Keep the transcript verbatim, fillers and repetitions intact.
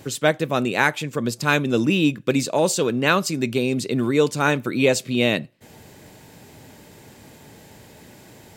perspective on the action from his time in the league, but he's also announcing the games in real time for E S P N.